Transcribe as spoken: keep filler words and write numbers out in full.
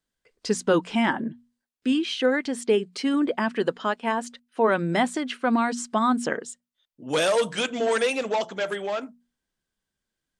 to Spokane. Be sure to stay tuned after the podcast for a message from our sponsors. Well, good morning and welcome, everyone.